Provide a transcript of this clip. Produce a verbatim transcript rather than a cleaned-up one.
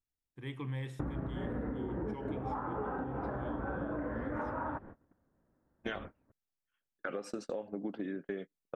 regelmäßiger die, die Joggingschuhe, die Turnschuhe und die Laufschuhe. Ja. Ja, das ist auch eine gute Idee.